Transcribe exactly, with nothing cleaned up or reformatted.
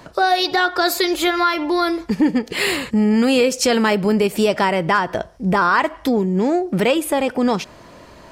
Păi, dacă sunt cel mai bun? Nu ești cel mai bun de fiecare dată, dar tu nu vrei să recunoști.